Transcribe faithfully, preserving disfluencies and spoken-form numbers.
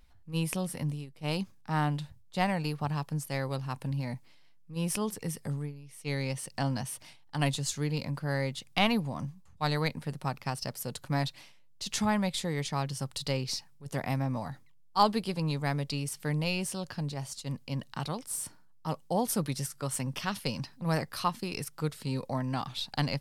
measles in the U K, and generally what happens there will happen here. Measles is a really serious illness, and I just really encourage anyone, while you're waiting for the podcast episode to come out, to try and make sure your child is up to date with their M M R. I'll be giving you remedies for nasal congestion in adults. I'll also be discussing caffeine and whether coffee is good for you or not, and if